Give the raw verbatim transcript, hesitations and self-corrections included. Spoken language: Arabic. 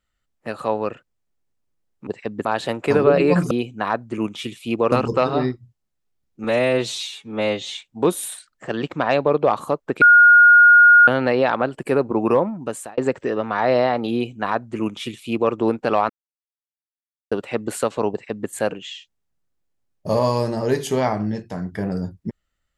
يا خبر. بتحب فعشان طب كده قول بقى لي ايه واحده. ايه نعدل ونشيل فيه طب اختار بررتها. ايه؟ ماشي ماشي، بص خليك معايا برضو على الخط كده. انا ايه عملت كده بروجرام، بس عايزك تبقى معايا يعني ايه نعدل ونشيل فيه برضو، وانت لو عندك بتحب السفر وبتحب تسرش. اه انا قريت شويه عن النت عن كندا.